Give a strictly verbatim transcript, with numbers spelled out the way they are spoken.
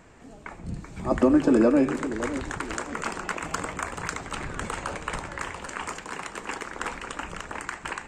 आप दोनों चले जाओ ना, चले जाओ।